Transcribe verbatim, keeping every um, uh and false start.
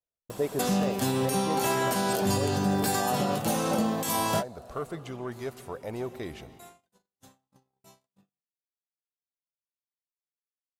They could sing. Find the perfect jewelry gift for any occasion.